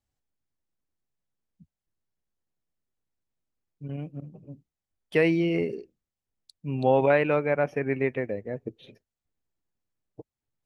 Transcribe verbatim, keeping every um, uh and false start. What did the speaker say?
हम्म, हम्म, हम्म। क्या ये मोबाइल वगैरह से रिलेटेड है क्या कुछ?